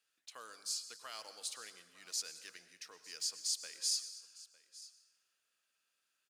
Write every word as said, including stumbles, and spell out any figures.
turns, the crowd almost turning in unison, giving Eutropia some space.